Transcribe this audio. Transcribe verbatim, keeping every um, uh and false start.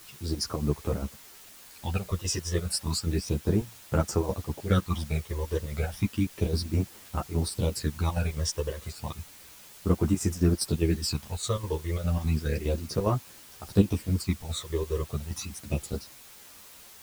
získal doktorát. Od roku devätnásťstoosemdesiattri pracoval ako kurátor zbierky modernej grafiky, kresby a ilustrácie v galérii mesta Bratislavy. V roku devätnásťstodeväťdesiatosem bol vymenovaný za jej riaditeľa a v tejto funkcii pôsobil do roku dvetisícdvadsať.